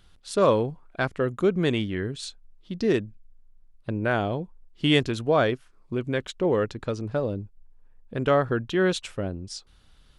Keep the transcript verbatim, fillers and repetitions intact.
So, after a good many years, he did. And now, he and his wife live next door to Cousin Helen, and are her dearest friends.